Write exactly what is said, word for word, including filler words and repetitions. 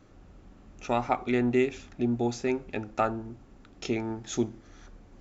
Chua Hak Lien Dave Lim Bo Seng and Tay Kheng Soon